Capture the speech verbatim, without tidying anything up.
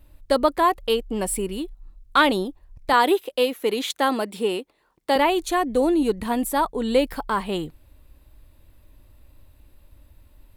तबकात एत नसीरी आणि तारीख ए फिरिश्ता मध्ये तराईच्या दोन युद्धांचा उल्लेख आहे.